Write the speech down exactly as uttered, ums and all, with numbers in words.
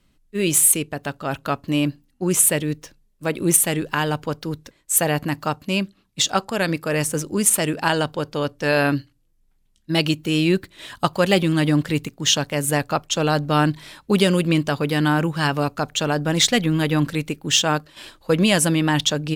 ő is szépet akar kapni, újszerűt, vagy újszerű állapotút szeretne kapni, és akkor, amikor ezt az újszerű állapotot ö, megítéljük, akkor legyünk nagyon kritikusak ezzel kapcsolatban, ugyanúgy, mint ahogyan a ruhával kapcsolatban is legyünk nagyon kritikusak, hogy mi az, ami már csak